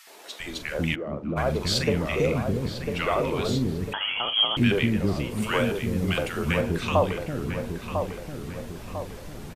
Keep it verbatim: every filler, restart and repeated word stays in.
Please you medical safety. John Lewis. Vivian, friend, mentor, and colleague.